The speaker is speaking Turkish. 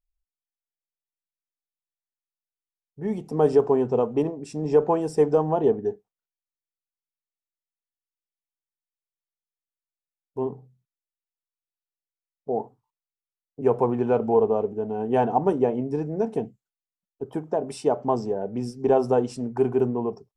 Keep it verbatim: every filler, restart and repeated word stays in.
Büyük ihtimal Japonya taraf. Benim şimdi Japonya sevdam var ya bir de. Bu o yapabilirler bu arada harbiden ha. Yani ama ya indirdin derken e, Türkler bir şey yapmaz ya. Biz biraz daha işin gırgırında olurduk.